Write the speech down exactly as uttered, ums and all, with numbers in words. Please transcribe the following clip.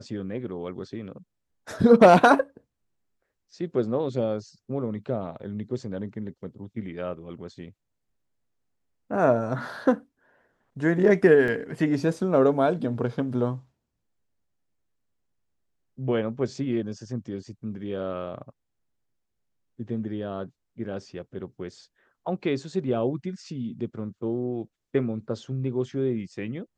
sido negro o algo así, ¿no? Sí, pues no, o sea, es como la única, el único escenario en que le encuentro utilidad o algo así. Ah, yo diría que si quisiese una broma a alguien, por ejemplo. Bueno, pues sí, en ese sentido sí tendría, sí tendría gracia, pero pues, aunque eso sería útil si de pronto te montas un negocio de diseño